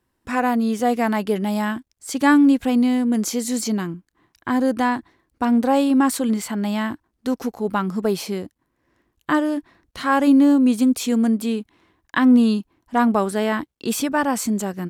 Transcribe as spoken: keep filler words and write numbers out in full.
भारानि जायगा नागिरनाया सिगांनिफ्रायनो मोनसे जुजिनां, आरो दा बांद्राय मासुलनि सान्नाया दुखुखौ बांहोबायसो, आरो थारैनो मिजिं थियोमोन दि आंनि रांबावजाया एसे बारासिन जागोन।